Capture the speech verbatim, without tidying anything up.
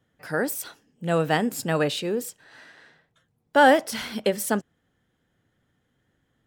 Curse, no events, no issues. But if something